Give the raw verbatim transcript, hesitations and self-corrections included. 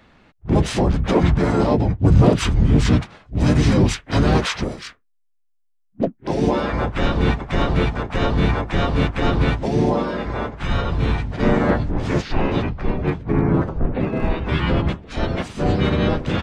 Look for the Gummy Bear album with lots of music, videos, and extras. Oh, I'm a gummy, gummy, gummy, gummy, gummy. Oh, I'm a gummy bear. Just like a gummy bear.